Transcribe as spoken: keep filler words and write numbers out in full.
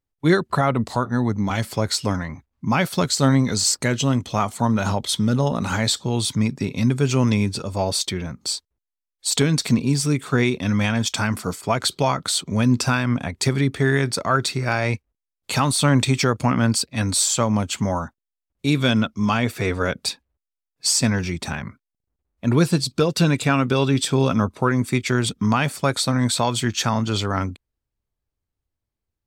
We are proud to partner with MyFlex Learning. MyFlex Learning is a scheduling platform that helps middle and high schools meet the individual needs of all students. Students can easily create and manage time for flex blocks, win time, activity periods, R T I, counselor and teacher appointments, and so much more. Even my favorite, Synergy time. And with its built-in accountability tool and reporting features, MyFlex Learning solves your challenges around